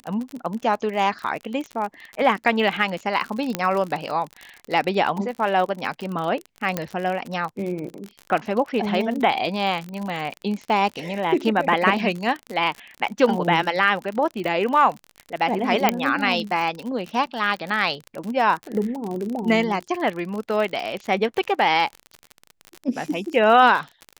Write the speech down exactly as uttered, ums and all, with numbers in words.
ổng ổng cho tôi ra khỏi cái list for, ý là coi như là hai người xa lạ không biết gì nhau luôn, bà hiểu không? Là bây giờ ổng sẽ follow con nhỏ kia mới, hai người follow lại nhau. Ừ. Còn Facebook thì thấy vấn đề nha, nhưng mà Insta kiểu như là khi mà bà like hình á, là bạn chung của bà mà like một cái post gì đấy đúng không? Là bà sẽ thấy là nhỏ này và những người khác like cái này, đúng chưa? Đúng rồi, đúng rồi. Nên là chắc là remove tôi để xài dấu tích các bạn. Bạn thấy chưa?